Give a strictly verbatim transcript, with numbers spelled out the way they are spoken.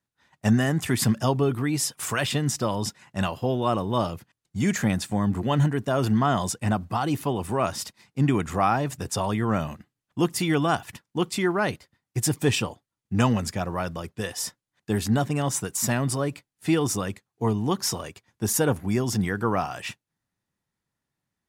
And then through some elbow grease, fresh installs, and a whole lot of love, you transformed one hundred thousand miles and a body full of rust into a drive that's all your own. Look to your left. Look to your right. It's official. No one's got a ride like this. There's nothing else that sounds like, feels like, or looks like the set of wheels in your garage.